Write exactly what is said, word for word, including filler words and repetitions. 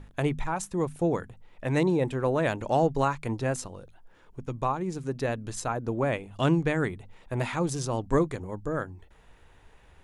And he passed through a ford, and then he entered a land all black and desolate, with the bodies of the dead beside the way, unburied, and the houses all broken or burned.